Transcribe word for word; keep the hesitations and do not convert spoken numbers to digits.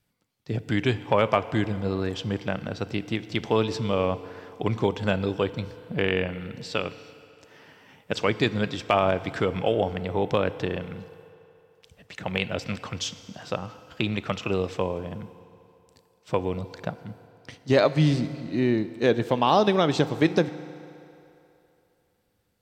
det her bytte, højrebakbytte med F C Midtjylland. Altså de, de, de prøvede ligesom at undgå den her nedrykning. Øh, så jeg tror ikke, det er nødvendigvis bare, at vi kører dem over, men jeg håber, at, øh, at vi kommer ind og sådan kont- altså, rimelig kontrolleret for, øh, for vundet kampen. Ja, og vi, øh, er det for meget, Nicolaj, hvis jeg forventer,